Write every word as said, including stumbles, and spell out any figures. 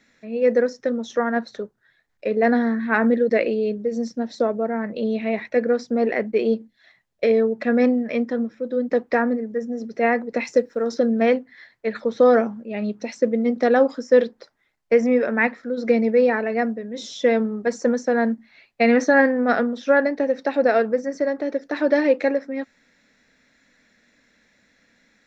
هي دراسة المشروع نفسه اللي انا هعمله ده ايه، البيزنس نفسه عبارة عن ايه، هيحتاج راس مال قد ايه. إيه، وكمان انت المفروض وانت بتعمل البيزنس بتاعك بتحسب في راس المال الخسارة، يعني بتحسب ان انت لو خسرت لازم يبقى معاك فلوس جانبية على جنب، مش بس مثلا يعني مثلا الم- المشروع اللي انت هتفتحه ده او البيزنس اللي انت هتفتحه ده هيكلف مية